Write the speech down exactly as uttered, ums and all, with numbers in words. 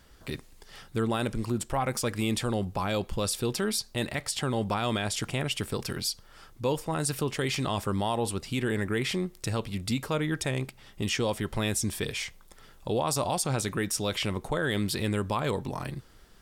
Okay. Their lineup includes products like the internal BioPlus filters and external Biomaster canister filters. Both lines of filtration offer models with heater integration to help you declutter your tank and show off your plants and fish. Awaza also has a great selection of aquariums in their BioOrb line.